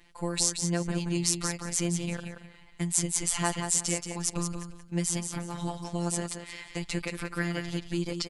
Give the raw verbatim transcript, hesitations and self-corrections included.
Course, nobody knew Sprite was in here, and since his hat and stick was both missing from the hall closet, they took it for granted he'd beat it.